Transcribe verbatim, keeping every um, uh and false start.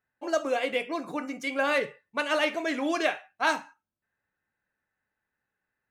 ผมระเบื่อไอเด็กรุ่นคุณจริงๆเลยมันอะไรก็ไม่รู้เนี่ยฮะ